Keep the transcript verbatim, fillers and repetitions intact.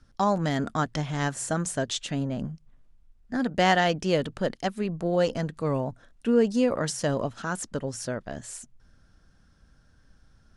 All men ought to have some such training. Not a bad idea to put every boy and girl through a year or so of hospital service.